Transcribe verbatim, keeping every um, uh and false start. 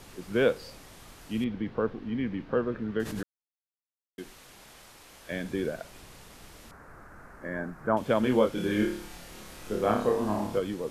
is this. You need to be perfect. You need to be perfectly convicted and do that. And don't tell me what to do, because I'm going home and tell you what.